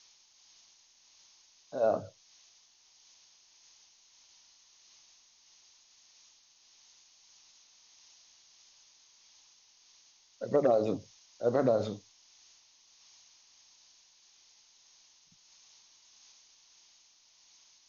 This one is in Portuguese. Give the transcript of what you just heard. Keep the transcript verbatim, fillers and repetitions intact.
É. É verdade. É verdade.